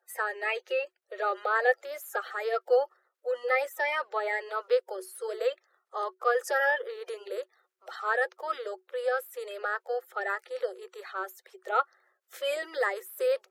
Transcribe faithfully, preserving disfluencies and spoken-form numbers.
सानाइके र मालती सहायको उन्नाइस सय बयानब्बेको सोले अ कल्चरल रिडिङले भारतको लोकप्रिय सिनेमाको फराकिलो इतिहासभित्र फिल्मलाई सेट